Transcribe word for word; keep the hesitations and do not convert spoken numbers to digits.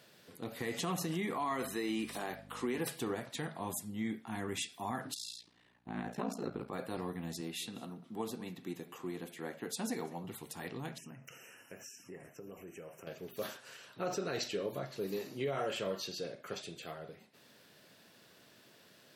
Okay, Jonathan, you are the uh, creative director of New Irish Arts. Uh, tell us a little bit about that organisation and what does it mean to be the creative director? It sounds like a wonderful title, actually. It's, yeah, it's a lovely job title, but that's a nice job, actually. New Irish Arts is a Christian charity.